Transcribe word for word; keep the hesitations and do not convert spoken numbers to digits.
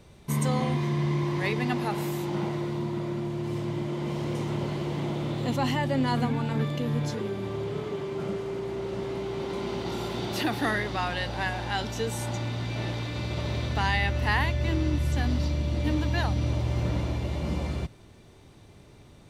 Still raving a puff. If I had another one, I would give it to you. Don't worry about it. I, I'll just buy a pack and send him the bill.